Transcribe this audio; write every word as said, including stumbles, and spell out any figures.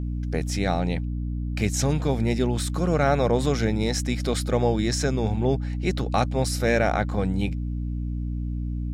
špeciálne. Keď slnko v nedeľu skoro ráno rozoženie z týchto stromov jesennú hmlu, je tu atmosféra ako nikdy.